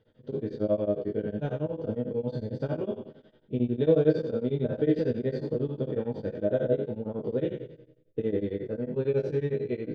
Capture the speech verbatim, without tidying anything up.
Que se va a implementar, ¿no? También podemos ingresarlo. Y luego de eso también la fecha del día de su producto que vamos a declarar ahí como un auto de eh, también podría ser el